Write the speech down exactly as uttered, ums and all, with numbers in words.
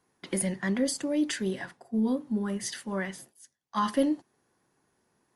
It is an understory tree of cool, moist forests, often